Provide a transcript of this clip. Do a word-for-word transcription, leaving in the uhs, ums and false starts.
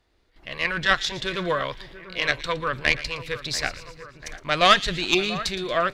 An Introduction to the World in October of nineteen fifty-seven. My launch of the E two